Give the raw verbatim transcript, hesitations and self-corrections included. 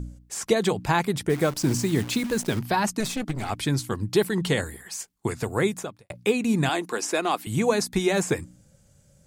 Schedule package pickups and see your cheapest and fastest shipping options from different carriers with rates up to eighty-nine percent off U S P S and